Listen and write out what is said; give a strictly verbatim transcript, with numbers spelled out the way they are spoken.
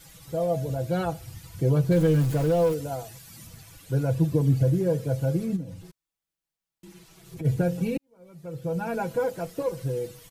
estaba por acá, que va a ser el encargado de la, de la subcomisaría de Casarino, que está aquí, va a haber personal acá, catorce